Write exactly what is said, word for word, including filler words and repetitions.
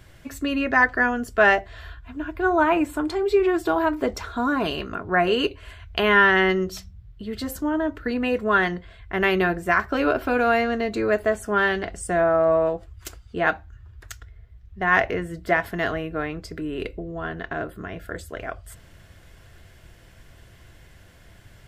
mixed media backgrounds, but I'm not gonna lie, sometimes you just don't have the time, right? And you just want a pre-made one, and I know exactly what photo I'm gonna do with this one. So yep, that is definitely going to be one of my first layouts.